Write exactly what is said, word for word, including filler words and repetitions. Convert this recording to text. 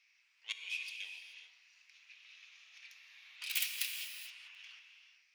в одну систему.